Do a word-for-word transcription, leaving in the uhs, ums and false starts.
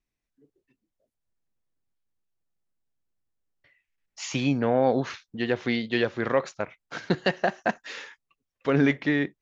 Sí, no, uf, yo ya fui, yo ya fui rockstar. Ponle que